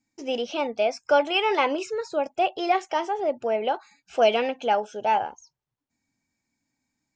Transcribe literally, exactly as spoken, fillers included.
Los dirigentes corrieron la misma suerte y las casas del pueblo fueron clausuradas.